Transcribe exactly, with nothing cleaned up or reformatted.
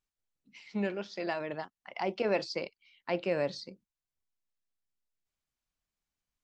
No lo sé, la verdad. Hay que verse, hay que verse.